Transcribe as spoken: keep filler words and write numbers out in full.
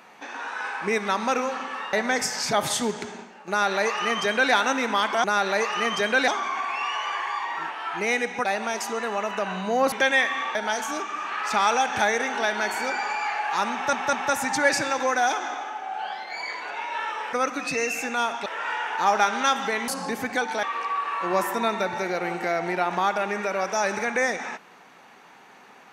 మీరు నమ్మరు, IMAX chef shoot నా లైఫ్. నేను జనరల్లీ అనని మాట, నా లైఫ్ నేను జనరల్లీ నేను ఇప్పుడు ఐమాక్స్లోనే వన్ ఆఫ్ ద మోస్ట్ అనే క్లైమాక్స్, చాలా టైరింగ్ క్లైమాక్స్. అంతంత సిచ్యువేషన్లో కూడా ఇప్పటివరకు చేసిన ఆవిడ అన్న బెన్స్ డిఫికల్ట్ క్లై వస్తున్నాను తప్పిత గారు. ఇంకా మీరు ఆ మాట అనిన తర్వాత, ఎందుకంటే